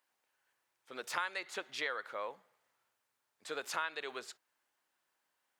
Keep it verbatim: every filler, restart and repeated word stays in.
From the time they took Jericho until the time that it was